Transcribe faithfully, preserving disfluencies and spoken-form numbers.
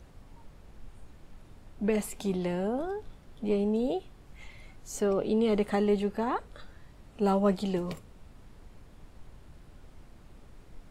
Best gila dia ini. So ini ada colour juga, lawa gila.